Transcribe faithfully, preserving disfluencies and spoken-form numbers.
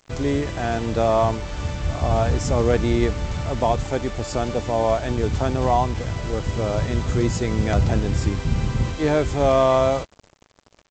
And um, uh, it's already about thirty percent of our annual turnaround with uh, increasing uh, tendency. We have uh,